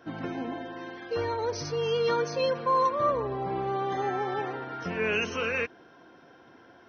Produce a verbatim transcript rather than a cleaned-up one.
有喜有幸福，千岁。